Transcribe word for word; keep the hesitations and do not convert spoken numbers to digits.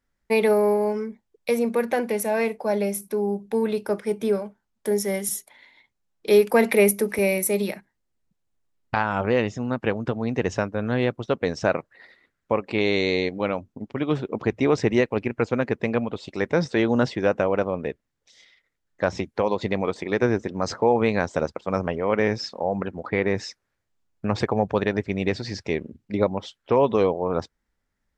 pero es importante saber cuál es tu público objetivo. Entonces, eh, ¿cuál crees tú que sería? A ver, es una pregunta muy interesante. No me había puesto a pensar. Porque, bueno, un público objetivo sería cualquier persona que tenga motocicletas. Estoy en una ciudad ahora donde casi todos tienen motocicletas, desde el más joven hasta las personas mayores, hombres, mujeres. No sé cómo podría definir eso si es que, digamos, todo